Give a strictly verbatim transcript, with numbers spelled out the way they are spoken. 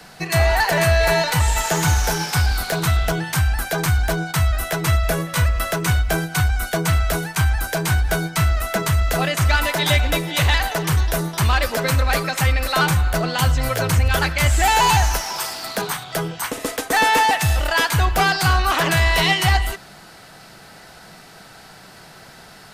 और इस गाने की लेखनी की है हमारे भूपेंद्र भाई कसाई नंगला और लाल सिंह गुर्जर सिंगाड़ा। कैसे